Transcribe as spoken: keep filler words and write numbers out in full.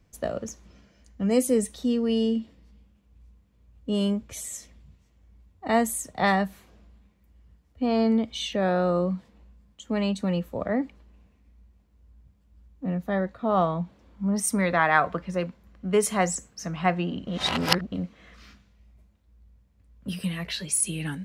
those. And this is Kiwi Inks S F Pen Show twenty twenty-four. And if I recall, I'm going to smear that out because I this has some heavy ink. You can actually see it on